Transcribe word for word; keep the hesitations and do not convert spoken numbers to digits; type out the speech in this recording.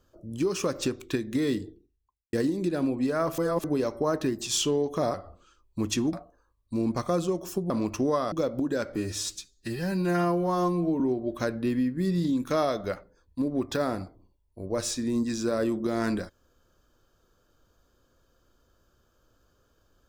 Joshua Cheptegei yayingira mu byafaayo bwe yakwata ekisooka mu kibuga mu mpaka z'okufuga mutwa ga Budapest era n'awangula obukadde bibiri nkaaga mu butaano obwa siringi za Uganda.